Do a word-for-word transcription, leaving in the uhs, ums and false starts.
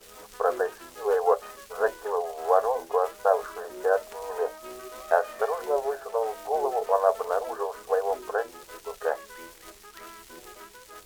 протащила его, закинув в воронку, оставшуюся от мины. Осторожно высунув голову, он обнаружил своего противника.